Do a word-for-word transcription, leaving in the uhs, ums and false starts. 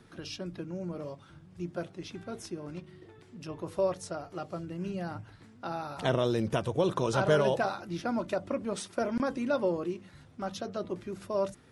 crescente numero di partecipazioni. Giocoforza, la pandemia ha, ha rallentato qualcosa, ha però rallentato, diciamo che ha proprio sfermato i lavori, ma ci ha dato più forza.